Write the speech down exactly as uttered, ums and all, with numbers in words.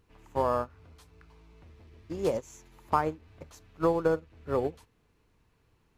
for D S File Explorer Pro